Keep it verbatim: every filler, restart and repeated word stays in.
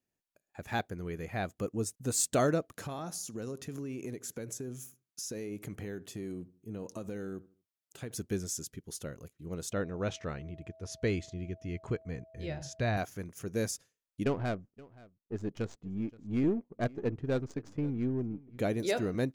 have happened the way they have. But was the startup costs relatively inexpensive, say, compared to, you know, other types of businesses people start? Like, you want to start in a restaurant, you need to get the space, you need to get the equipment and yeah. staff. And for this, you don't have, you don't have, is it just you, you at the, in two thousand sixteen, you and guidance yep. through a mentor?